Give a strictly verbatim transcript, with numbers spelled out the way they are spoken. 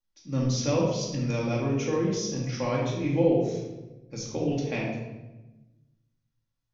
themselves in their laboratories and try to evolve as Gold had.